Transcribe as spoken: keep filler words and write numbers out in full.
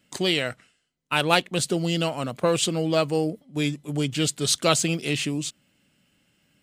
clear. I like Mister Weiner on a personal level. We, we're just discussing issues.